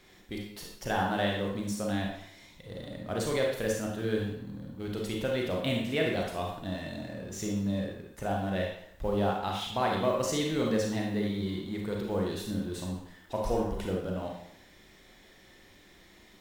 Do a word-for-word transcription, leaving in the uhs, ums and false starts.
bytt tränare eller åtminstone eh, ja, det såg jag förresten att du var ute och twittrade lite om entledigat va? Eh, sin eh, tränare Poya Asbaghi. Vad, vad säger du om det som händer i I F K Göteborg just nu, du som har koll på klubben? Och...